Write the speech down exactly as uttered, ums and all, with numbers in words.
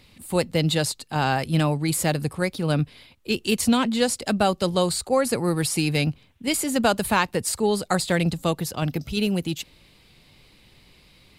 foot than just, uh, you know, a reset of the curriculum. It's not just about the low scores that we're receiving. This is about the fact that schools are starting to focus on competing with each